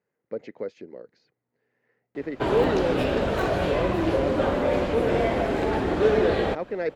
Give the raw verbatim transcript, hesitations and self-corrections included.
Bunch of question marks. If a how can I